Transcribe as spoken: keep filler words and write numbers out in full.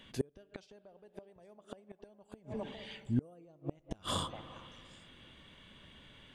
ויותר קשה בהרבה דברים. היום החיים יותר נוחים. לא היה מתח.